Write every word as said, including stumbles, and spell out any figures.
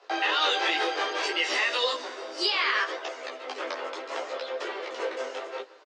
Alvin, can you handle him? Yeah.